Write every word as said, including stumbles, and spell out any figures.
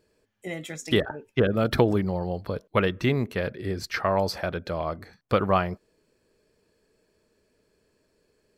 an interesting yeah thing. Yeah, not totally normal. But what I didn't get is Charles had a dog, but Ryan